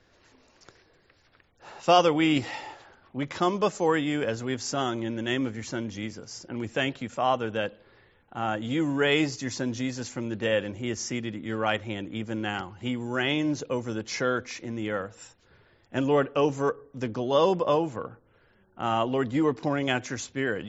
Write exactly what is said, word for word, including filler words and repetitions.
Father, we we come before you as we've sung in the name of your Son Jesus, and we thank you, Father, that uh, you raised your Son Jesus from the dead, and he is seated at your right hand even now. He reigns over the church in the earth. And Lord, over the globe over, uh, Lord, you are pouring out your Spirit.